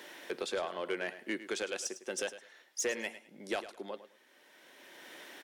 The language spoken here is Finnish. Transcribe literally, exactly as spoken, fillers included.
tosiaan Odyne ykköselle sitten se, sen jatkumo